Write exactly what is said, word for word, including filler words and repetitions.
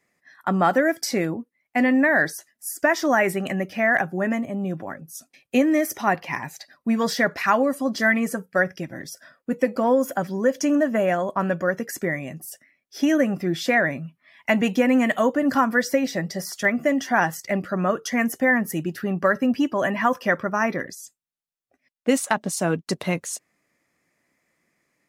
a mother of two, and a nurse specializing in the care of women and newborns. In this podcast, we will share powerful journeys of birth givers with the goals of lifting the veil on the birth experience, healing through sharing, and beginning an open conversation to strengthen trust and promote transparency between birthing people and healthcare providers. This episode depicts